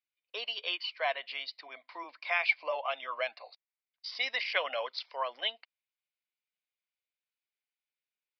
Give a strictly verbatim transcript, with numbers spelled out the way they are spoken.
eighty-eight Strategies to Improve Cash Flow on Your Rentals. See the show notes for a link